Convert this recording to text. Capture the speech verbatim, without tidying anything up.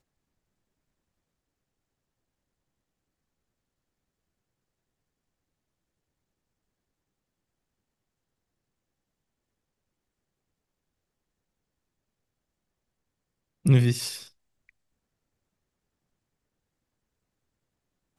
Vixe.